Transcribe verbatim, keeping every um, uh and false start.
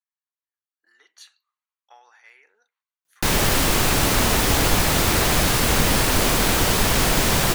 Lit all hail.